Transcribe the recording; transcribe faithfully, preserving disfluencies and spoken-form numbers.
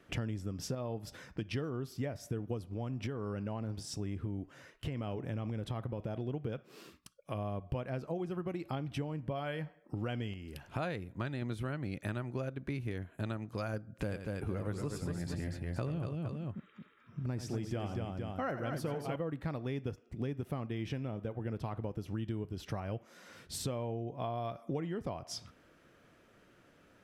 attorneys themselves. The jurors, yes, there was one juror anonymously who came out, and I'm going to talk about that a little bit. Uh, but as always, everybody, I'm joined by Remy. Hi, my name is Remy, and I'm glad to be here. And I'm glad that, that whoever's, whoever's listening, listening is here. Hello, hello, hello. Nicely, Nicely done. done. done. All right, Rem. So, so I've already kind of laid the laid the foundation uh, that we're going to talk about this redo of this trial. So, uh, what are your thoughts?